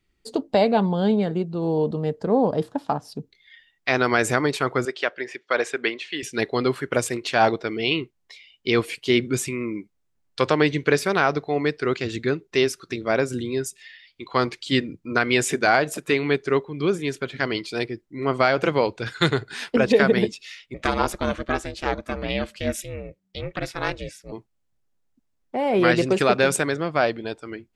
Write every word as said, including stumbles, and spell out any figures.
Se tu pega a manha ali do, do metrô, aí fica fácil. É, não, mas realmente é uma coisa que a princípio parece ser bem difícil, né? Quando eu fui pra Santiago também, eu fiquei, assim, totalmente impressionado com o metrô, que é gigantesco, tem várias linhas, enquanto que na minha cidade você tem um metrô com duas linhas praticamente, né? Que uma vai e outra volta, praticamente. Então, nossa, quando eu fui pra Santiago também, eu fiquei, assim, impressionadíssimo. É, e aí Imagino depois que que lá tu deve ser a mesma vibe, né, também.